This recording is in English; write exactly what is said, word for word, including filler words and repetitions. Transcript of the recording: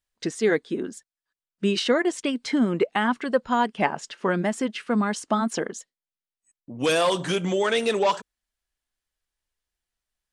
to Syracuse. Be sure to stay tuned after the podcast for a message from our sponsors. Well, good morning and welcome.